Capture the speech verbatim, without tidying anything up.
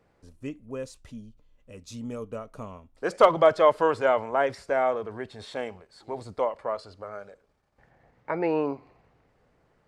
vic west p at gmail dot com. Let's talk about y'all first album, Lifestyle of the Rich and Shameless. What was the thought process behind it? I mean,